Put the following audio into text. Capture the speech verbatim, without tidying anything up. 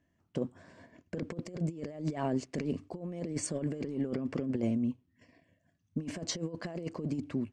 per poter dire agli altri come risolvere i loro problemi. Mi facevo carico di tutto.